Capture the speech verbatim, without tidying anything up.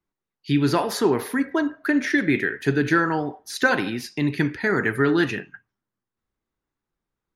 He was also a frequent contributor to the journal "Studies in Comparative Religion".